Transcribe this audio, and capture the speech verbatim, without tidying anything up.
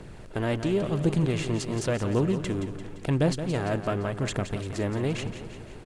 An idea of the conditions inside a loaded tube can best be had by microscopic examination.